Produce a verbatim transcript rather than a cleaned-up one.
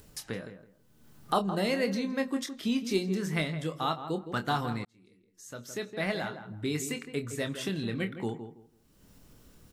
Spare. अब नए regime में कुछ की चेंजेस हैं जो आपको पता होने चाहिए। सबसे पहला, बेसिक एग्जेम्पशन लिमिट को